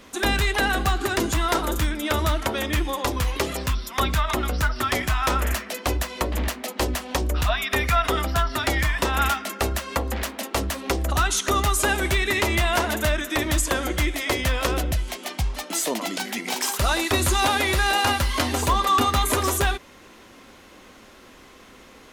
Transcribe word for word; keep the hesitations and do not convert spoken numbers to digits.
Gözlerine bakınca dünyalar benim olur. Susma gönlüm sen söyle. Haydi gönlüm sen söyle. Aşkımı sevgiliye, derdimi sevgiliye. Sona bir remix. Haydi söyle.